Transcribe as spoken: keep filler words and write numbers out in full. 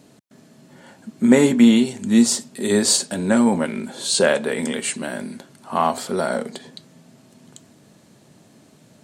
"Maybe this is an omen," said the Englishman, half aloud.